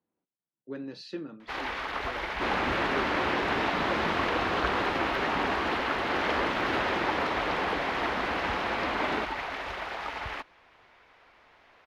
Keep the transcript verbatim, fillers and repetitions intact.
when the simum